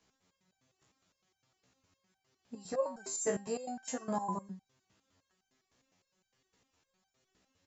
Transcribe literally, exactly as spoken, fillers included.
йога с сергеем черновым